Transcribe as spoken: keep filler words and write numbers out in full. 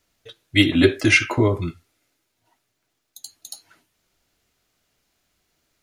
wie elliptische Kurven.